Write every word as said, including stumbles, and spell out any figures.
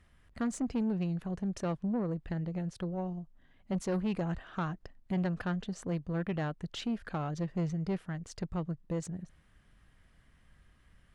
Konstantin Levin felt himself morally penned against a wall, and so he got hot and unconsciously blurted out the chief cause of his indifference to public business.